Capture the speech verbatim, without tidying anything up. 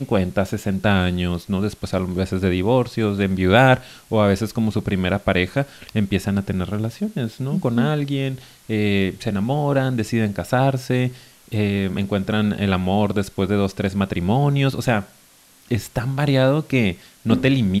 cincuenta, sesenta años, ¿no? Después a veces de divorcios, de enviudar, o a veces como su primera pareja, empiezan a tener relaciones, ¿no? Uh-huh. Con alguien, eh, se enamoran, deciden casarse, eh, encuentran el amor después de dos, tres matrimonios. O sea, es tan variado que no te limita